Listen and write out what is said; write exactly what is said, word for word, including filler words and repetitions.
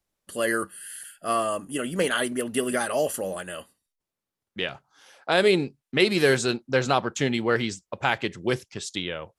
player. Um, you know, you may not even be able to deal the guy at all for all I know. Yeah. I mean, maybe there's a there's an opportunity where he's a package with Castillo